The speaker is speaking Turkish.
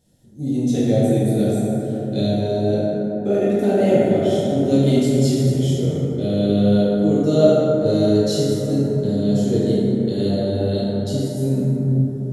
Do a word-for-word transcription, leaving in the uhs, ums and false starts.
İlgini çekerse izlersin. Ee, Böyle bir tane ev var. Burada genç bir çift yaşıyor. Ee, burada e, çiftin e, şöyle diyeyim, e, çiftin